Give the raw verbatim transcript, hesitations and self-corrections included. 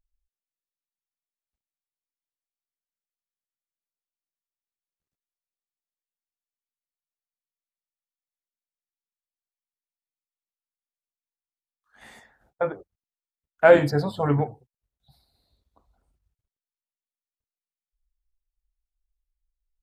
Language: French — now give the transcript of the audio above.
Ah, bah- ah, de toute façon, sur le bon.